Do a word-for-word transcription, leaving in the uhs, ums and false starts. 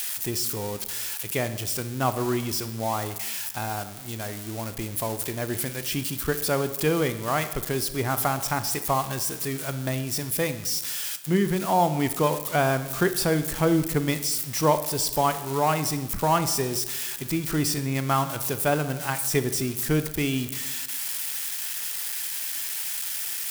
Discord. Again, just another reason why um, you know you want to be involved in everything that Cheeky Crypto are doing, right? Because we have fantastic partners that do amazing things. Moving on, we've got um, crypto code commits dropped despite rising prices. A decrease in the amount of development activity could be